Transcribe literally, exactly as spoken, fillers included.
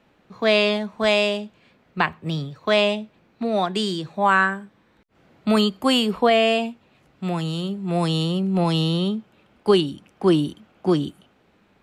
灰灰，目年花，茉莉花。玫瑰花，梅梅梅，桂桂桂。